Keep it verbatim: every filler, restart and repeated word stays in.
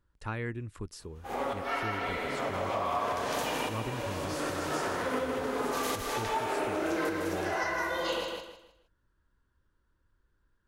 Tired and footsore, yet filled with a strong desire, Robin came back to his